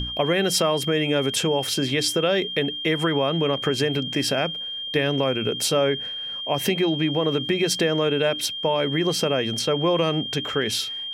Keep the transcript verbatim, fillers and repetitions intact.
I ran a sales meeting over two offices yesterday, and everyone, when I presented this app, downloaded it. So I think it will be one of the biggest downloaded apps by real estate agents. So well done to Chris.